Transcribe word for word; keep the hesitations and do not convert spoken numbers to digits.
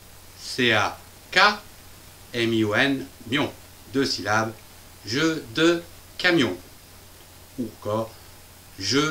C A K M I O N, mion, deux syllabes, jeu de camion. Ou encore, jeu